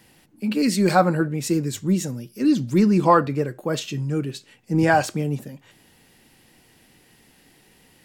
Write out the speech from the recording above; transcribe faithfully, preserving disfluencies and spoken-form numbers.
In case you haven't heard me say this recently, it is really hard to get a question noticed in the Ask Me Anything.